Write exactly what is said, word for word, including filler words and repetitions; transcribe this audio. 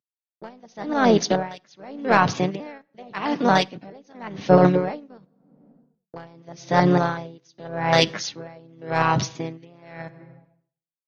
When the sunlight strikes raindrops in the air, they act like a policeman from a rainbow. When the sunlight strikes raindrops in the air.